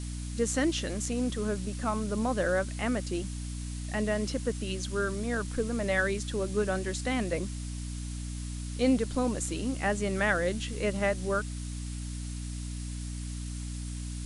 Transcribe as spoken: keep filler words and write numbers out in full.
Dissension seemed to have become the mother of amity, and antipathies were mere preliminaries to a good understanding. In diplomacy, as in marriage, it had worked